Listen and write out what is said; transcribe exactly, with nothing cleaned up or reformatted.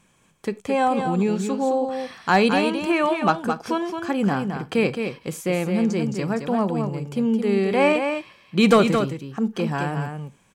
득태연, 온유, 수호, 아이린, 아이린 태용, 마크, 마크 쿤, 쿤, 카리나, 카리나 이렇게, 이렇게 에스엠 현재 이제 활동하고 있는 팀들의 리더들이, 리더들이 함께한, 함께한